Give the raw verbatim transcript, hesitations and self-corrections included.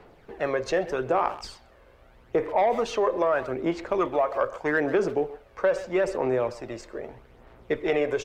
and magenta dots. If all the short lines on each color block are clear and visible, press yes on the L C D screen. If any of the